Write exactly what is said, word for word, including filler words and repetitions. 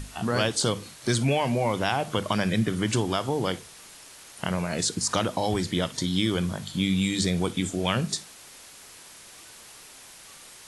right? right? So there's more and more of that, but on an individual level, like, I don't know, man, it's, it's got to always be up to you and like you using what you've learned